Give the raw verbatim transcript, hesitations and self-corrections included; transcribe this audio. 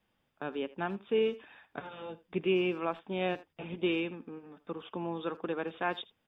Vietnamci, kdy vlastně tehdy v průzkumu z roku devadesát čtyři